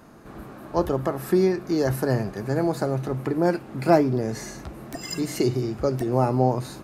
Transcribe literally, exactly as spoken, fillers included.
Otro perfil y de frente tenemos a nuestro primer Reines. Y sí, continuamos.